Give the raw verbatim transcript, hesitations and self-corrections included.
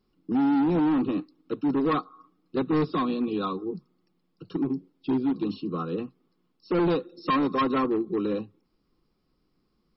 ဝီညွန့်ဖြင့်အတူတကွလက်တွဲဆောင်ရွက်နေတာကိုအထူးကျေးဇူးတင်ရှိပါတယ်ဆက်လက်ဆောင်ရွက်သွားကြဖို့ကိုလည်း